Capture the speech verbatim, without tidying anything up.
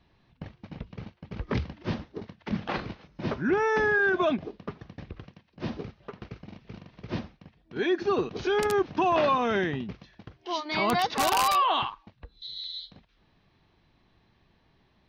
レバン行くぞツーポイント。ごめんなさい。